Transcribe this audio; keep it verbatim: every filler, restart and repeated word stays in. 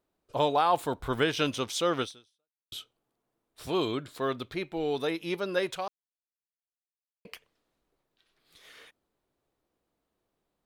allow for provisions of services, food for the people they even they talk.